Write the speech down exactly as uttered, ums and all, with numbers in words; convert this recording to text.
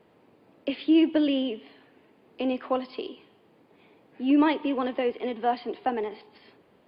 If you believe in equality, you might be one of those inadvertent feminists